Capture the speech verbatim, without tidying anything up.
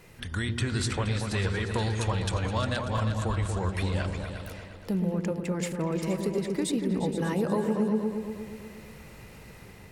Agreed to this twentieth day of April twenty twenty-one at one forty-four p m De moord op George Floyd heeft de discussie doen oplaaien over hoe